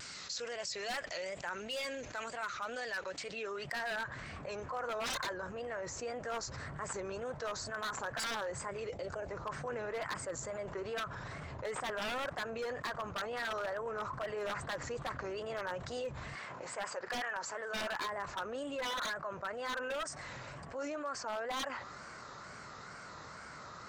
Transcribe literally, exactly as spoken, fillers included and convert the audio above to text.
sur de la ciudad. Eh, también estamos trabajando en la cochería ubicada en Córdoba al dos mil novecientos. Hace minutos nomás acaba de salir el cortejo fúnebre hacia el cementerio El Salvador, también acompañado de algunos colegas taxistas que vinieron aquí, eh, se acercaron a saludar a la familia, a acompañarlos. Pudimos hablar